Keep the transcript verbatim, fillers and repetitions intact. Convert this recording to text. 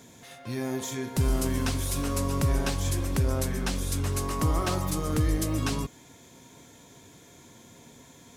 Я читаю все, я читаю все по твоим губам.